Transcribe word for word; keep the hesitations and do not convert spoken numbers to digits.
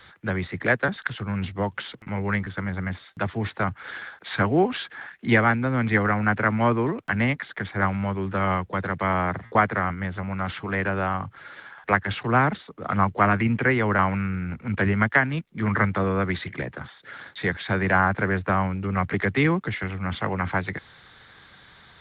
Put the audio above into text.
de bicicletes, que són uns bocs molt bonics, a més a més de fusta, segurs, i a banda doncs, hi haurà un altre mòdul annex, que serà un mòdul de quatre per quatre, més amb una solera de plaques solars, en el qual a dintre hi haurà un, un taller mecànic i un rentador de bicicletes. S'hi accedirà a través d'un aplicatiu, que això és una segona fase que